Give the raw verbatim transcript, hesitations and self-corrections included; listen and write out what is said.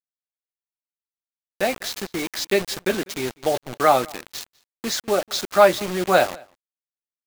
Thanks to the extensibility of modern browsers, this works surprisingly well.